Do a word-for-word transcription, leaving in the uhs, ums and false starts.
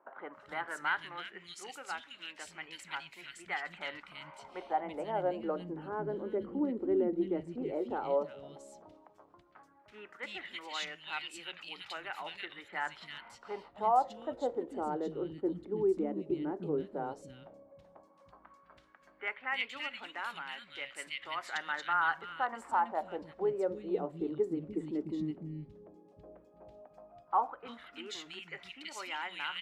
Prinz Sverre Magnus ist so gewachsen, dass man ihn fast nicht wiedererkennt. Mit seinen längeren blonden Haaren und der coolen Brille sieht er viel älter aus. Die britischen Royals haben ihre Thronfolge auch gesichert. Prinz George, Prinzessin Charlotte und Prinz Louis werden immer größer. Der kleine Junge von damals, der Prinz George einmal war, ist seinem Vater Prinz William wie auf dem Gesicht geschnitten. Auch in Schweden gibt es viel royalen